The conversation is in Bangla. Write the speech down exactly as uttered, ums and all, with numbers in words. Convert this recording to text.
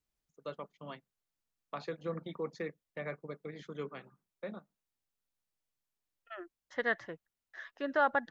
ব্যস্ততা সব সময়, পাশের জন কি করছে দেখার খুব একটা বেশি সুযোগ হয় না, তাই না? হুম, সেটা ঠিক। কিন্তু আবার